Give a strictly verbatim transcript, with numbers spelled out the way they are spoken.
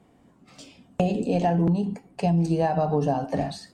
Ell era l'únic que em lligava a vosaltres.